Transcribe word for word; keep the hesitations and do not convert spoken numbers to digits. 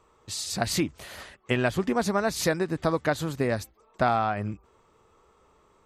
es así. En las últimas semanas se han detectado casos de hasta en